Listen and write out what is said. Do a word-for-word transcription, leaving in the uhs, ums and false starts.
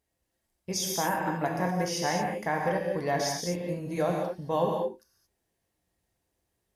Es fa amb la carn de xai, cabra, pollastre, indiot, bou.